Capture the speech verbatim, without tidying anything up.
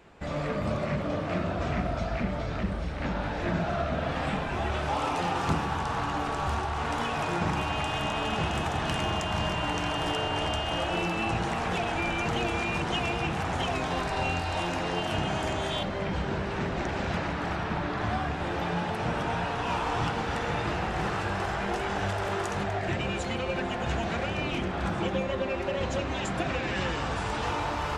Tiro de esquina del equipo de Monterrey. Lo logra con el número ocho, Luis Pérez.